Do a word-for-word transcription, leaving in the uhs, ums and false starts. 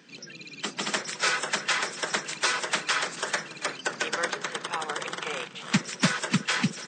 Emergency power engaged.